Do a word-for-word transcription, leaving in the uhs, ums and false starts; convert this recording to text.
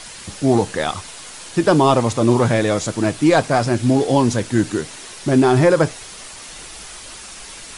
kulkea. Sitä mä arvostan urheilijoissa, kun ne tietää sen, että mulla on se kyky. Mennään helvet...